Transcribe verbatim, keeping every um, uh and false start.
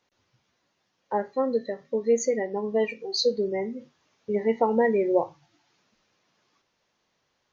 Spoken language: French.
Afin de faire progresser la Norvège en ce domaine, il réforma les lois.